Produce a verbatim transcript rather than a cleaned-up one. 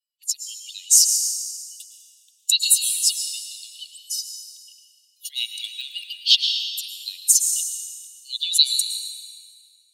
It's in one place. Digitize your legal documents. Create dynamic shell templates. Or use our